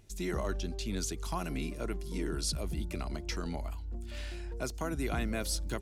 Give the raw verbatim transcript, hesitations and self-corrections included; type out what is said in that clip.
steer Argentina's economy out of years of economic turmoil. As part of the I M F's government